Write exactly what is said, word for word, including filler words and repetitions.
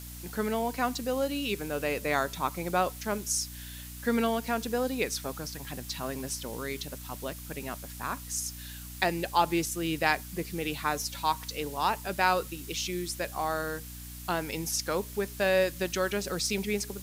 criminal accountability, even though they, they are talking about Trump's criminal accountability. It's focused on kind of telling the story to the public, putting out the facts. And obviously that the committee has talked a lot about the issues that are um, in scope with the, the Georgia, or seem to be in scope with